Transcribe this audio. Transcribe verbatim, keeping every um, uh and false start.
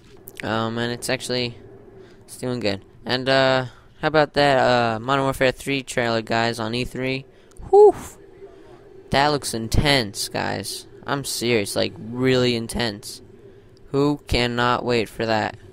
Um, and it's actually it's doing good. And uh, how about that uh, Modern Warfare three trailer, guys, on E three? Whew! That looks intense, guys. I'm serious, like really intense. Who cannot wait for that?